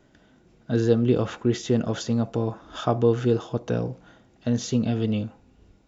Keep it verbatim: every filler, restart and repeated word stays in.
Assembly of Christians of Singapore Harbour Ville Hotel and Sing Avenue